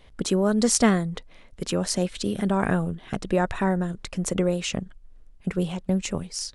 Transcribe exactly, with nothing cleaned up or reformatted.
but you will understand that your safety and our own had to be our paramount consideration, and we had no choice.